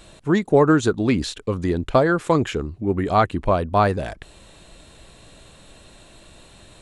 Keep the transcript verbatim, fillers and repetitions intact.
Three quarters at least of the entire function will be occupied by that.